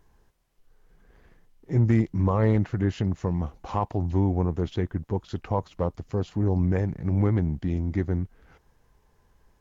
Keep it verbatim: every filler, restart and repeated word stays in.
In the Mayan tradition from Popol Vuh, one of their sacred books, it talks about the first real men and women being given